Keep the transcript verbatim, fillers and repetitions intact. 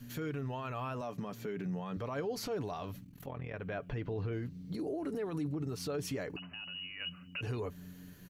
Food and wine. I love my food and wine, but I also love finding out about people who you ordinarily wouldn't associate with, who are